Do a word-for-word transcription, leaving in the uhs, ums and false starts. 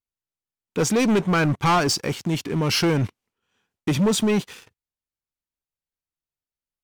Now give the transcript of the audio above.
Das Leben mit meinem Pa ist echt nicht immer schön. Ich muss mich